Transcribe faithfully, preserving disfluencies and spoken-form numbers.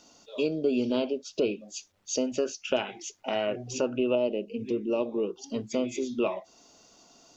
In the United States, census tracts are subdivided into block groups and census blocks.